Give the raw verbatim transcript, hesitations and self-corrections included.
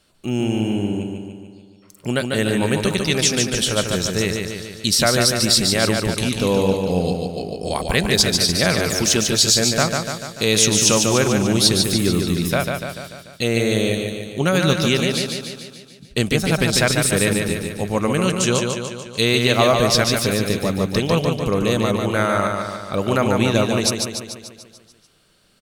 Una, en el momento que tienes una impresora tres D y sabes diseñar un poquito o, o aprendes a diseñar, el Fusion trescientos sesenta es un software muy sencillo de utilizar. Eh, una vez lo tienes, empiezas a pensar diferente, o por lo menos yo he llegado a pensar diferente. Cuando tengo algún problema, alguna, alguna movida, alguna historia,